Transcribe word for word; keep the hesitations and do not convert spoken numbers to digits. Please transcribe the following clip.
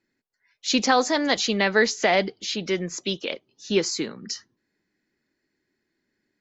She tells him that she never said she didn't speak it; he assumed.